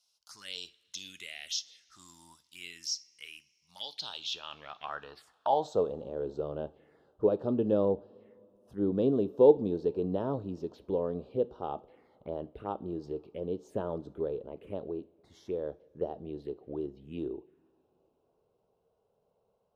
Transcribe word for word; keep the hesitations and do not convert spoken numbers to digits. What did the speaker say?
Clay Dudash, who is a multi-genre artist, also in Arizona, who I come to know through mainly folk music, and now he's exploring hip-hop and pop music, and it sounds great, and I can't wait to share that music with you.